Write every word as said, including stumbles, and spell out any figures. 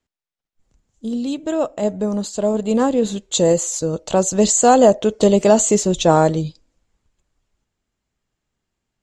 Il libro ebbe uno straordinario successo, trasversale a tutte le classi sociali.